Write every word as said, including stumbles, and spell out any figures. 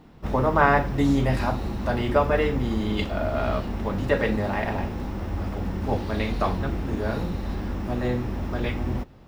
ผลออกมาดีนะครับตอนนี้ก็ไม่ได้มีผลที่จะเป็นเนื้อร้ายอะไรผมพวกมะเร็งต่อมน้ำเหลืองมะเร็งมะเร็ง